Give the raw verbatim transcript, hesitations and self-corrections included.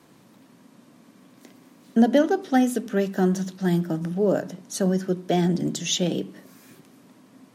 The builder placed the brick onto the plank of wood so it would bend into shape.